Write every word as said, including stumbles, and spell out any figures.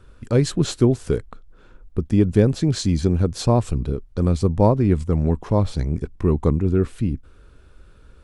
The ice was still thick, but the advancing season had softened it, and as a body of them were crossing, it broke under their feet.